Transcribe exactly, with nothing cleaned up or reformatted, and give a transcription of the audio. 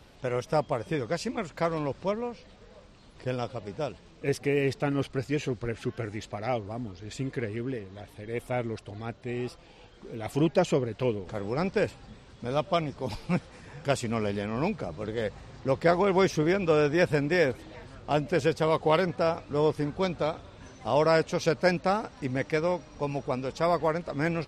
Pero está parecido, casi más caro en los pueblos que en la capital. Es que están los precios súper super disparados, vamos, es increíble. Las cerezas, los tomates, la fruta sobre todo. ¿Carburantes? Me da pánico. Casi no le lleno nunca, porque lo que hago es voy subiendo de diez en diez. Antes echaba cuarenta, luego cincuenta, ahora he hecho setenta y me quedo como cuando echaba cuarenta, menos